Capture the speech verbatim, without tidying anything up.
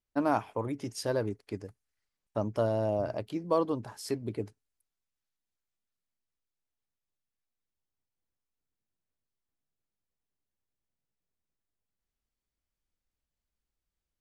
انا حريتي اتسلبت كده. فانت اكيد برضو انت حسيت بكده.